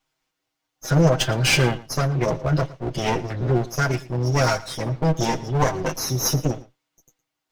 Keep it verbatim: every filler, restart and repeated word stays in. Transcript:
曾有尝试将有关的蝴蝶引入加利福尼亚甜蝴蝶以往的栖息地。